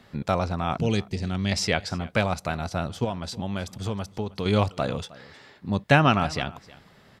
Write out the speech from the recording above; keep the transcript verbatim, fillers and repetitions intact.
tällaisena poliittisena messiaksena, pelastajana Suomessa. Mun mielestä Suomesta puuttuu johtajuus. Mutta tämän asian